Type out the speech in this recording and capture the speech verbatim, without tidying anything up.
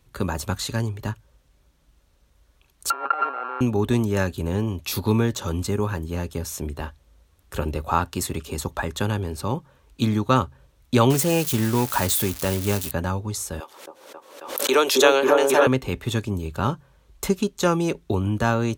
그 마지막 시간입니다. 모든 이야기는 죽음을 전제로 한 이야기였습니다. 그런데 과학기술이 계속 발전하면서 인류가 영생의 길로 갈 수 있다는 이야기가 나오고 있어요. 이런 주장을 하는 사람의 대표적인 예가 특이점이 온다의